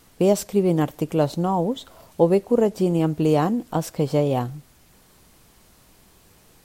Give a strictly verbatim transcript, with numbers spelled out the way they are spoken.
bé escrivint articles nous o bé corregint i ampliant els que ja hi ha.